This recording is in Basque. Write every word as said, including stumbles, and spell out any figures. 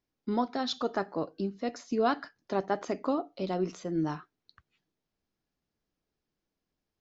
Mota askotako infekzioak tratatzeko erabiltzen da.